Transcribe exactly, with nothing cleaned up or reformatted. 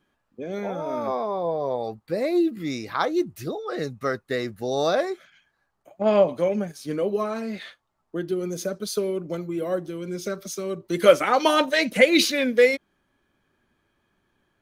Yeah. Oh, baby. How you doing, birthday boy? Oh, Gomez, you know why we're doing this episode when we are doing this episode? Because I'm on vacation, baby.